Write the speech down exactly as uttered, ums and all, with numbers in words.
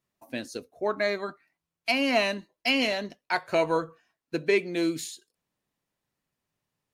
offensive coordinator. And, and I cover the big news